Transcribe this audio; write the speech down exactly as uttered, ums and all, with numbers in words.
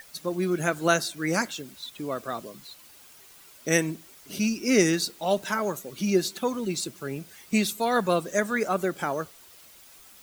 but we would have less reactions to our problems. And he is all-powerful. He is totally supreme. He is far above every other power.